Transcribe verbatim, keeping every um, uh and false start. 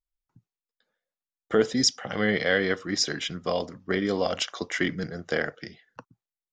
Perthes' primary area of research involved radiological treatment and therapy.